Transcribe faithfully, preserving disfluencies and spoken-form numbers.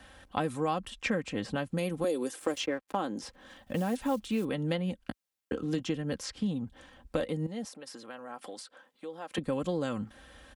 I've robbed churches, and I've made way with fresh air funds, and I've helped you in many legitimate scheme. But in this, Missus Van Raffles, you'll have to go it alone.